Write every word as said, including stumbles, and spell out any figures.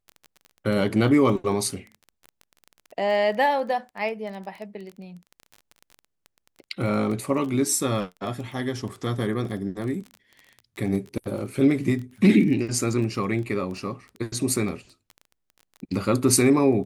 آه، أجنبي ولا مصري؟ آه ده او ده عادي، انا بحب الاتنين. آه، متفرج لسه. آخر حاجة شفتها تقريبا أجنبي كانت آه، فيلم جديد لسه نازل من شهرين كده أو شهر، اسمه سينرز. دخلت السينما